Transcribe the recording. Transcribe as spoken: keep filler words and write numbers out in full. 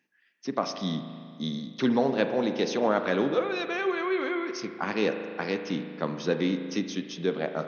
sais, parce que tout le monde répond les questions un après l'autre. Ah, ben oui, oui, oui, oui. C'est, arrête, arrêtez. Comme vous avez, tu sais, tu devrais...